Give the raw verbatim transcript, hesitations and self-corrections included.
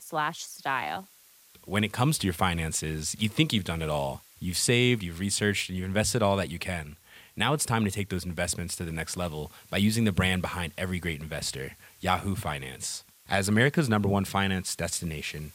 slash style. When it comes to your finances, you think you've done it all. You've saved, you've researched, and you've invested all that you can. Now it's time to take those investments to the next level by using the brand behind every great investor, Yahoo Finance. As America's number one finance destination,